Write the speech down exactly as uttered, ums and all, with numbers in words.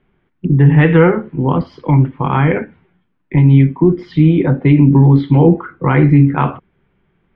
The header was on fire, and you could see a thin blue smoke rising up.